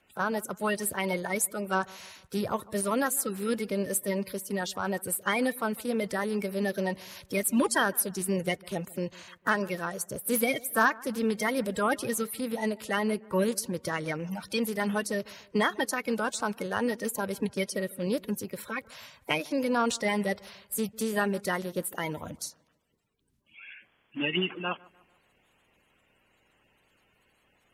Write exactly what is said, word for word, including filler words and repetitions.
Schwanitz, obwohl das eine Leistung war, die auch besonders zu würdigen ist, denn Christina Schwanitz ist eine von vier Medaillengewinnerinnen, die als Mutter zu diesen Wettkämpfen angereist ist. Sie selbst sagte, die Medaille bedeutet ihr so viel wie eine kleine Goldmedaille. Nachdem sie dann heute Nachmittag in Deutschland gelandet ist, habe ich mit ihr telefoniert und sie gefragt, welchen genauen Stellenwert sie dieser Medaille jetzt einräumt. Na, die ist nach